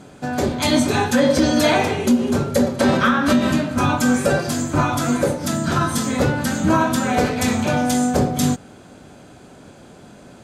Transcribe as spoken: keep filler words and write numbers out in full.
And it's never too late. I'm making progress, progress, constant progress.